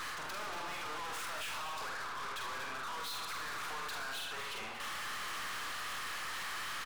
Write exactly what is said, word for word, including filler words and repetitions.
The dough will need a little fresh hop liquor put to it in the course of three or four times baking.